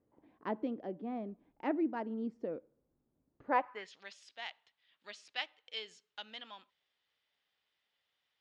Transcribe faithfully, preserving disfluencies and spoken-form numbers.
I think, again, everybody needs to practice respect. Respect is a minimum.